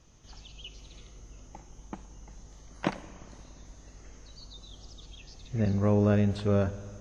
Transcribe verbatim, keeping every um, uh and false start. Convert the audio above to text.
You then roll that into a